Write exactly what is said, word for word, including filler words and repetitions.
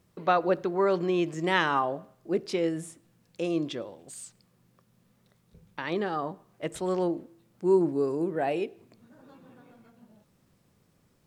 about what the world needs now, which is angels. I know, it's a little woo-woo, right?